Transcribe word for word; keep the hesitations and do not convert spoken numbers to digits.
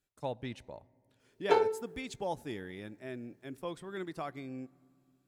called beach ball. Yeah, it's the beach ball theory. And, and, and folks, we're going to be talking